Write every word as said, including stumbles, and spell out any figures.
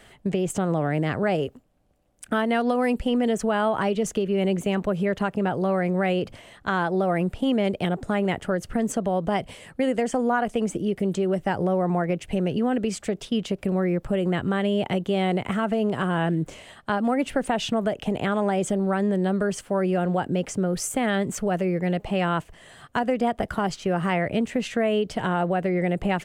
based on lowering that rate. Uh, now, lowering payment as well. I just gave you an example here talking about lowering rate, uh, lowering payment, and applying that towards principal. But really, there's a lot of things that you can do with that lower mortgage payment. You want to be strategic in where you're putting that money. Again, having um, a mortgage professional that can analyze and run the numbers for you on what makes most sense, whether you're going to pay off other debt that costs you a higher interest rate, uh, whether you're going to pay off